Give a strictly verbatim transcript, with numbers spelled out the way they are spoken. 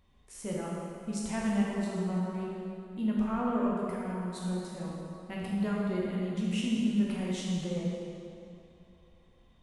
set up his tabernacles of mummery in a parlour of the Cardinal's Hotel, and conducted an Egyptian invocation there.